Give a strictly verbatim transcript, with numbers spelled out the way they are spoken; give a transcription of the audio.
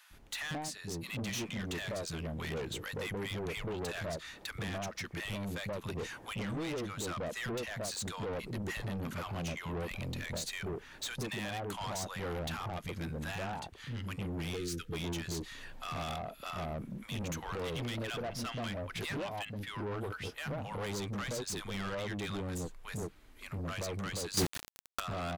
taxes, in addition to your taxes on your wages, right? They bring a payroll tax to match what you're paying effectively. When your wage goes up, their taxes go up independent of how much you're paying in tax too. So it's an added cost layer on top of even that. When you raise the wages uh, uh, mandatorily, you make it up in some way, which is often fewer workers, yeah, or raising prices, and we already are dealing with, with you know, rising prices. Uh,